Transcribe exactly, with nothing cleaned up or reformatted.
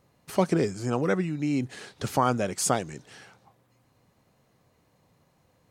fuck it is, you know, whatever you need to find that excitement.